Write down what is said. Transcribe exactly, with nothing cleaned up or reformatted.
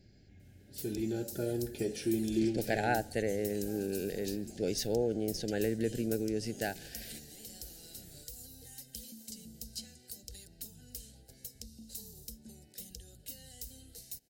Selinata e Catherine Lee. Il tuo carattere, il, il, i tuoi sogni, insomma le, le prime curiosità.